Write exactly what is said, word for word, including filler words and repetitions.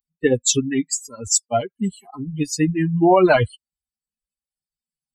der zunächst als weiblich angesehenen Morlach